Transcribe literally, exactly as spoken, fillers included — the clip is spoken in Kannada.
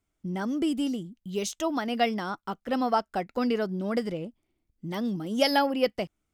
ನಮ್ ಬೀದಿಲಿ ಎಷ್ಟೋ ಮನೆಗಳ್ನ ಅಕ್ರಮವಾಗ್ ಕಟ್ಕೊಂಡಿರೋದ್ ನೋಡುದ್ರೆ ನಂಗ್ ಮೈಯೆಲ್ಲ ಉರ್ಯತ್ತೆ.